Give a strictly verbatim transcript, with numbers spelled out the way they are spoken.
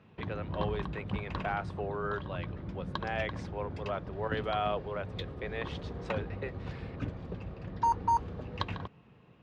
because I'm always thinking in fast forward, like what's next, what, what do I have to worry about, what do I have to get finished. So it,